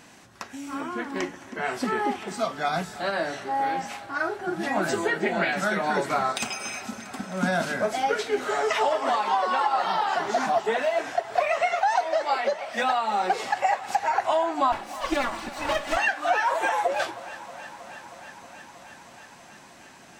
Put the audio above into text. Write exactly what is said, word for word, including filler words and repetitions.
Picnic basket. What's up, guys? Hey, guys. What's a picnic basket all about? What do I have here? That's a picnic basket. Oh my god! Get it? Oh my gosh! Oh my god!